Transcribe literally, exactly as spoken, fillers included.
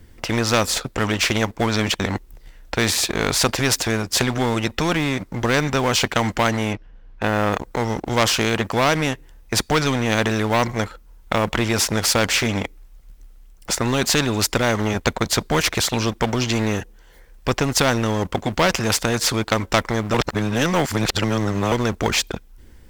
оптимизацию, привлечение пользователей. То есть соответствие целевой аудитории, бренда вашей компании, вашей рекламе, использование релевантных приветственных сообщений. Основной целью выстраивания такой цепочки служит побуждение потенциального покупателя оставить свои контактные данные в электронной народной почте.